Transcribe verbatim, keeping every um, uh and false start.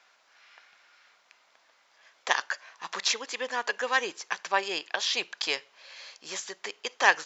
Так, а почему тебе надо говорить о твоей ошибке, если ты и так